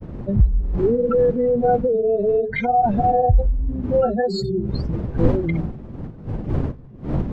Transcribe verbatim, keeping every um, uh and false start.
तेरे बिना देखा है महसूस